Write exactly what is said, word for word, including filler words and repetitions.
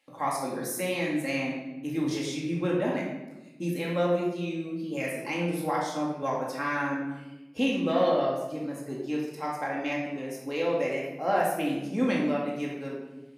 across for your sins, and if it was just you, he would have done it. He's in love with you. He has his angels watching over you all the time. He loves giving us good gifts. He talks about in Matthew as well that if us being human love to give good